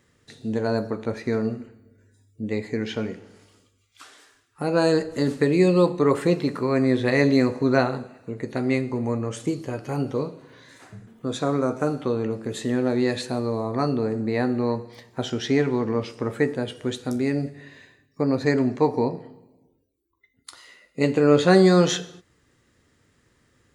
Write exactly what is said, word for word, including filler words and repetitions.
de la deportación de Jerusalén. Ahora el, el periodo profético en Israel y en Judá, porque también como nos cita tanto, nos habla tanto de lo que el Señor había estado hablando, enviando a sus siervos los profetas, pues también conocer un poco. Entre los años